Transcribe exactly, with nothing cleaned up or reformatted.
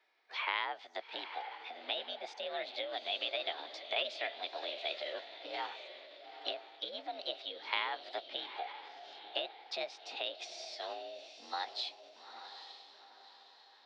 have the people. And maybe the Steelers do and maybe they don't. They certainly believe they do. Yeah. If, even if you have the people, it just takes so much